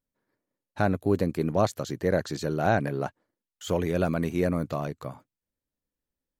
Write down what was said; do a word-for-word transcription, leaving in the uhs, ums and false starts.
Hän kuitenkin vastasi teräksisellä äänellä, se oli elämäni hienointa aikaa.